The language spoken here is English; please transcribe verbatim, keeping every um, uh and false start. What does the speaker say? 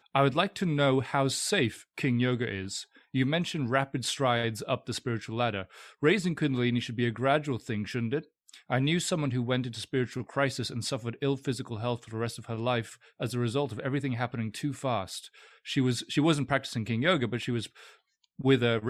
I would like to know how safe King Yoga is. You mentioned rapid strides up the spiritual ladder. Raising Kundalini should be a gradual thing, shouldn't it? I knew someone who went into spiritual crisis and suffered ill physical health for the rest of her life as a result of everything happening too fast. She was she wasn't practicing King Yoga, but she was with a